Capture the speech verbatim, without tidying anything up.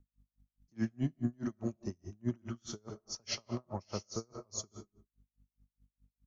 Il n'eut nulle bonté et nulle douceur, s'acharna en chasseur à ce feu.